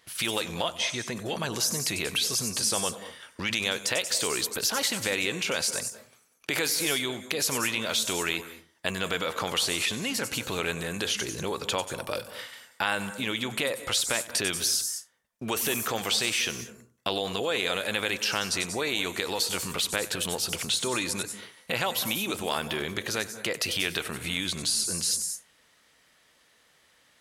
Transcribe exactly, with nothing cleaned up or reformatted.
feel like much. You think, what am I listening to here? I'm just listening to someone reading out tech stories. But it's actually very interesting because, you know, you'll get someone reading out a story and then there'll be a bit of conversation. And these are people who are in the industry. They know what they're talking about. And, you know, you'll get perspectives within conversation along the way. In a very transient way, you'll get lots of different perspectives and lots of different stories. And it, it helps me with what I'm doing because I get to hear different views and, and